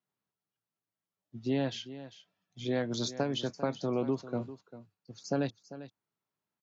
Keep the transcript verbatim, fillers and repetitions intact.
Wiesz, że jak zostawisz otwartą lodówkę, to wcale